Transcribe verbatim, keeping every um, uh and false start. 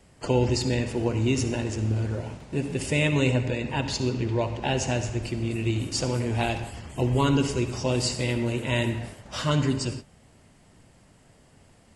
Call this man for what he is, and that is a murderer. The, the family have been absolutely rocked, as has the community. Someone who had a wonderfully close family and hundreds of